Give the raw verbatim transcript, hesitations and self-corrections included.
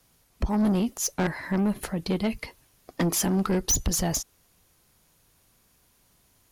Pulmonites are hermaphroditic, and some groups possess